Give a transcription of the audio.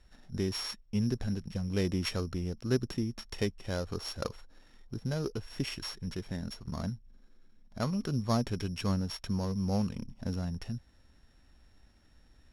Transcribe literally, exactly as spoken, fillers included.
This independent young lady shall be at liberty to take care of herself, with no officious interference of mine. I will not invite her to join us tomorrow morning, as I intend.